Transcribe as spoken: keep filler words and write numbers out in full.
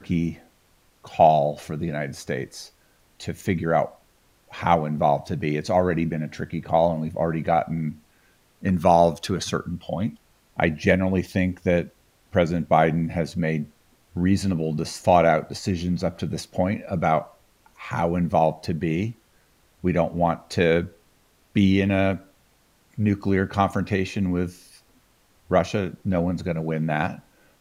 key call for the United States to figure out how involved to be. It's already been a tricky call, and we've already gotten involved to a certain point. I generally think that President Biden has made reasonable, thought out decisions up to this point about how involved to be. We don't want to be in a nuclear confrontation with Russia. No one's going to win that.